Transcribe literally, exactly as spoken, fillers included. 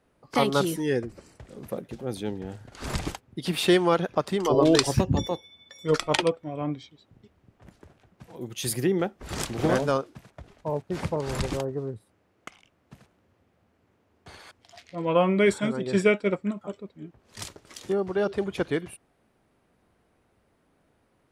Anlarsın yerim. Fark etmez canım ya. İki fişeğim var. Atayım mı alandayız? Patlat patlat. Yok patlatma, alan düşüyorsun. Bu çizgideyim ben. Ben de altı x var burada, daha gibi. Tamam, alandaysanız ikizler tarafından patlatın ya. Yok, buraya atayım, bu çatıya düş.